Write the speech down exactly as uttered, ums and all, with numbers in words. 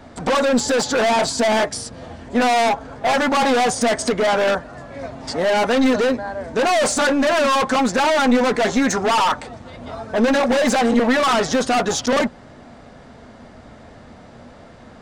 Brother and sister have sex. You know, everybody has sex together. Yeah, then you then, then all of a sudden then it all comes down on you like a huge rock. And then it weighs on you and you realize just how destroyed